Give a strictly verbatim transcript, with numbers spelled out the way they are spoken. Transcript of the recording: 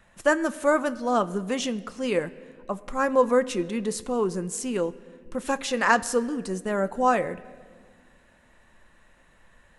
Then the fervent love, the vision clear, of primal virtue do dispose and seal, perfection absolute is there acquired.